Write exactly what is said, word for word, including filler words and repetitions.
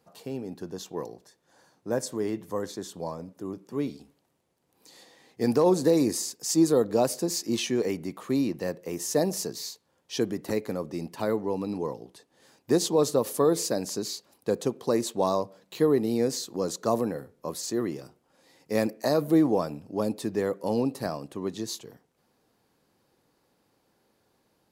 came into this world. Let's read verses one through three. In those days, Caesar Augustus issued a decree that a census should be taken of the entire Roman world. This was the first census that took place while Quirinius was governor of Syria, and everyone went to their own town to register.